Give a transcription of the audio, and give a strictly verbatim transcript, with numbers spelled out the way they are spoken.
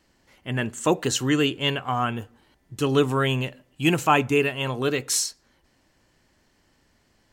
and then focus really in on delivering unified data analytics